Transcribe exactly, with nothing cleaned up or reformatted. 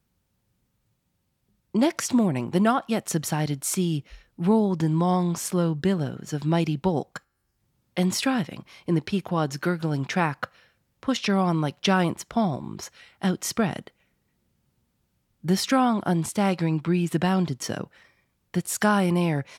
Next morning, the not yet subsided sea rolled in long, slow billows of mighty bulk, and striving, in the Pequod's gurgling track, pushed her on like giants' palms, outspread. The strong, unstaggering breeze abounded so, that sky and air